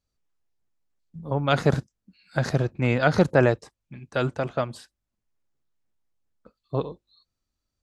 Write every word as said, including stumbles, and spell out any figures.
هم آخر آخر اتنين، آخر تلاتة من تالتة لخمسة.